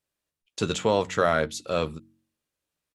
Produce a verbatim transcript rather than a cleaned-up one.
to the twelve tribes of